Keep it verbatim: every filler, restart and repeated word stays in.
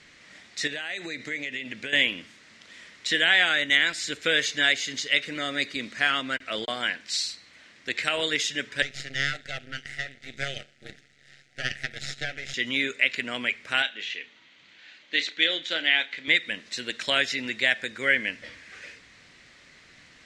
Today we bring it into being. Today I announce the First Nations Economic Empowerment Alliance, the coalition of peaks in our government have developed with, that have established a new economic partnership. This builds on our commitment to the Closing the Gap agreement